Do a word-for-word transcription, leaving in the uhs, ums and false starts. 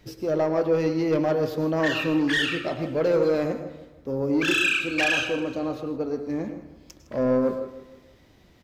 इसके अलावा जो है ये हमारे सोना और सोनी देखिए काफ़ी बड़े हो गए हैं, तो ये भी चिल्लाना शोर मचाना शुरू कर देते हैं। और